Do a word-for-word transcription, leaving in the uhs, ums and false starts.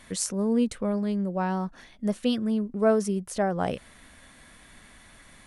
slowly twirling the while in the faintly rosy starlight.